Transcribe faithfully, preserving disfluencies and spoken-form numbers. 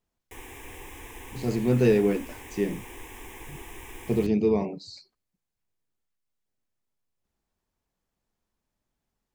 O sea, cincuenta y de vuelta, cien. Cuatrocientos vamos.